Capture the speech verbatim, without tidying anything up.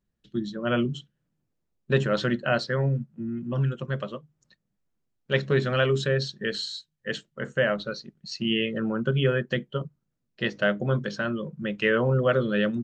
exposición a la luz. De hecho, hace, ahorita- hace un- unos minutos me pasó. La exposición a la luz es, es, es, es fea. O sea, si, si en el momento que yo detecto que está como empezando, me quedo en un lugar donde haya